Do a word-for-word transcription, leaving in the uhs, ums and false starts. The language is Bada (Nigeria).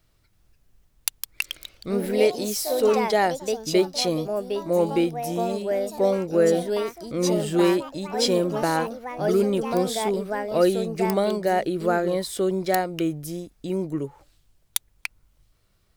Mvlé i sonja bechen mobedi kongwe nzwe ichemba bluni kunsu oyi jumanga ivoirien sonja bedi inglo.